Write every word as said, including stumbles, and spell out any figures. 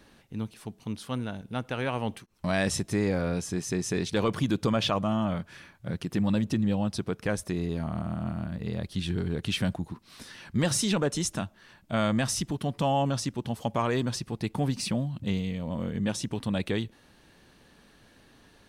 Et donc, il faut prendre soin de la, l'intérieur avant tout. Ouais, c'était, euh, c'est, c'est, c'est, je l'ai repris de Thomas Chardin, euh, euh, qui était mon invité numéro un de ce podcast et, euh, et à, qui je, à qui je fais un coucou. Merci Jean-Baptiste. Euh, merci pour ton temps, merci pour ton franc-parler, merci pour tes convictions et, euh, et merci pour ton accueil.